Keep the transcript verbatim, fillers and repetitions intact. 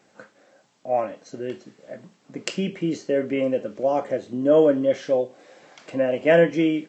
on it. So the, the key piece there being that the block has no initial kinetic energy,